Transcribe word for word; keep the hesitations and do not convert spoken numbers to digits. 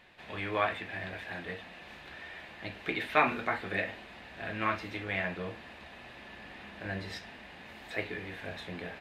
or your right if you're playing left-handed. And put your thumb at the back of it at a ninety degree angle, and then just take it with your first finger.